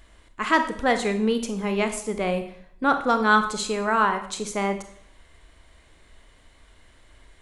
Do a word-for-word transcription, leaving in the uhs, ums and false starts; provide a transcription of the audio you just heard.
"I had the pleasure of meeting her yesterday, not long after she arrived," she said.